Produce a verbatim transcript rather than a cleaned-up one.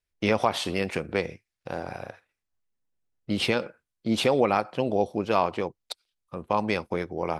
也要花时间准备。呃，以前以前我拿中国护照就很方便回国了，